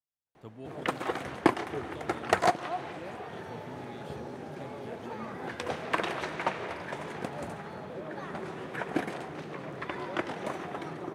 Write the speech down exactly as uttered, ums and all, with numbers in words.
To było